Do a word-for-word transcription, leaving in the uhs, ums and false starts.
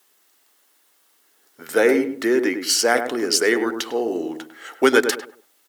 They did exactly as they were told. When the